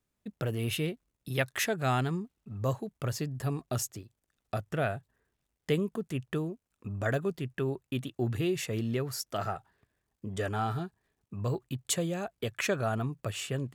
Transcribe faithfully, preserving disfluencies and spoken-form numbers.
प्रदेशे यक्षगानं बहु प्रसिद्धम् अस्ति अत्र तेङ्कुतिट्टु बडगुतिट्टु इति उभे शैल्यौ स्तः जनाः बहु इच्छया यक्षगानं पश्यन्ति